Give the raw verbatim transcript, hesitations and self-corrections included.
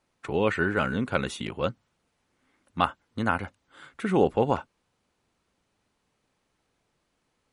着实让人看了喜欢。妈，您拿着，这是我婆婆。